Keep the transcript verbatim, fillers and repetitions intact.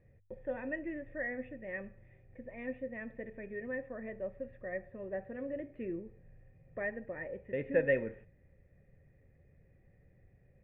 So I'm going to do this for Amsterdam, because Amsterdam said if I do it on my forehead, they'll subscribe, so that's what I'm going to do. By the by, it's a They said they would